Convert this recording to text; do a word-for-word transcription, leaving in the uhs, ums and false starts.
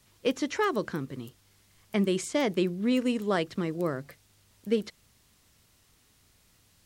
It's a travel company. And they said they really liked my work. They t-